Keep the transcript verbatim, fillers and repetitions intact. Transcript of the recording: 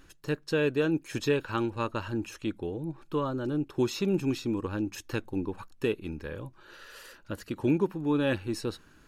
주택자에 대한 규제 강화가 한 축이고 또 하나는 도심 중심으로 한 주택 공급 확대인데요. 특히 공급 부분에 있어서